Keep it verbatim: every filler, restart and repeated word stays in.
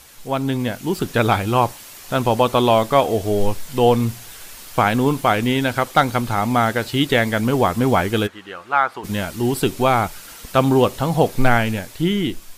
วันหนึ่งเนี่ยรู้สึกจะหลายรอบท่านผบ.ตร.ก็โอ้โหโดนฝ่ายนู้นฝ่ายนี้นะครับตั้งคำถามมาก็ชี้แจงกันไม่หวาดไม่ไหวกันเลยทีเดียวล่าสุดเนี่ยรู้สึกว่าตำรวจทั้งหกนายเนี่ยที่